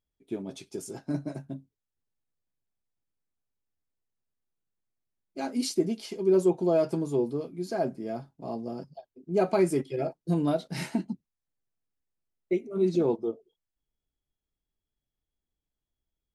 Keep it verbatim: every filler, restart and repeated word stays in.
Diyorum açıkçası. Ya iş dedik, biraz okul hayatımız oldu. Güzeldi ya vallahi. Yapay zeka bunlar teknoloji oldu.